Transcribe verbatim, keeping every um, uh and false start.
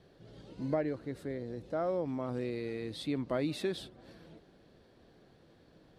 Varios jefes de Estado, más de cien países.